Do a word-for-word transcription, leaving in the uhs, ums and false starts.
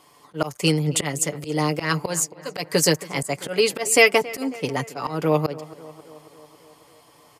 latin jazz világához. Többek között ezekről is beszélgettünk, illetve arról, hogy